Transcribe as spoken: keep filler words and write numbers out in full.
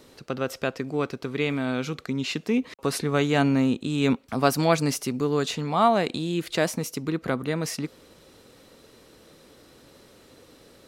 по двадцать пятый год, это время жуткой нищеты послевоенной, и возможностей было очень мало, и, в частности, были проблемы с